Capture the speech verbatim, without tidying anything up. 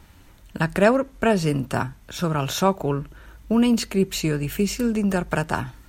La creu presenta, sobre el sòcol, una inscripció difícil d'interpretar.